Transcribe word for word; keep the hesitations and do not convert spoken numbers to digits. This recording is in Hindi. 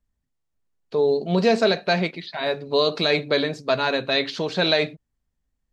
तो मुझे ऐसा लगता है कि शायद वर्क लाइफ बैलेंस बना रहता है, एक सोशल लाइफ